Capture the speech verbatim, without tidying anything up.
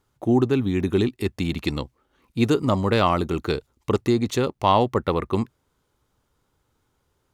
കൂടുതൽ വീടുകളിൽ എത്തിയിരിക്കുന്നു. ഇത് നമ്മുടെ ആളുകൾക്ക്, പ്രത്യേകിച്ച് പാവപ്പെട്ടവർക്കും